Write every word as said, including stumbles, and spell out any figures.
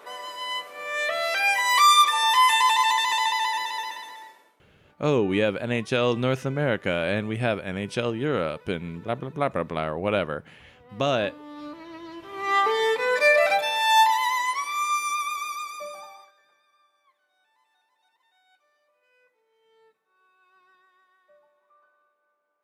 Oh, we have N H L North America, and we have N H L Europe, and blah, blah, blah, blah, blah, or whatever. But